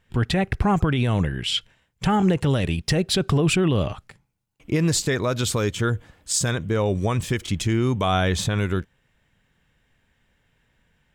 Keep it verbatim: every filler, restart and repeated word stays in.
Protect property owners. Tom Nicoletti takes a closer look. In the state legislature, Senate Bill one fifty-two by Senator